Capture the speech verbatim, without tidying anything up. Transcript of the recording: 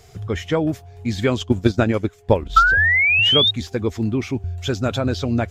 kościołów i związków wyznaniowych w Polsce. Środki z tego funduszu przeznaczane są na